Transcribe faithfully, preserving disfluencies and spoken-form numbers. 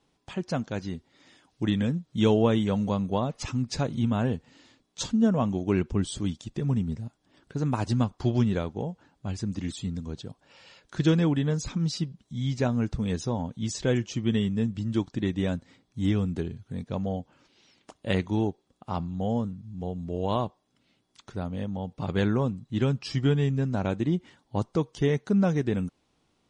팔 장까지 우리는 여호와의 영광과 장차 임할 천년왕국을 볼 수 있기 때문입니다. 그래서 마지막 부분이라고 말씀드릴 수 있는 거죠. 그 전에 우리는 삼십이 장을 통해서 이스라엘 주변에 있는 민족들에 대한 예언들, 그러니까 뭐 애굽, 암몬, 뭐 모압, 그 다음에 뭐 바벨론, 이런 주변에 있는 나라들이 어떻게 끝나게 되는가,